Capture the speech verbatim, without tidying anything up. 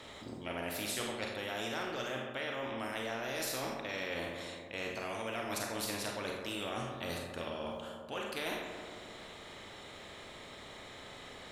me beneficio porque estoy ahí dándole, pero más allá de eso, eh, eh, trabajo, ¿verdad?, con esa conciencia colectiva, esto, porque